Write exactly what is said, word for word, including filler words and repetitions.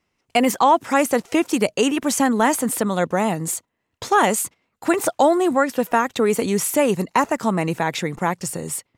And is all priced at fifty to eighty percent less than similar brands. Plus, Quince only works with factories that use safe and ethical manufacturing practices.